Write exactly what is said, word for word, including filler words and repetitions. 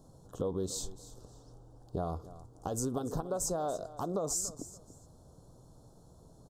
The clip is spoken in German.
glaube ich. Ja, also man kann das ja anders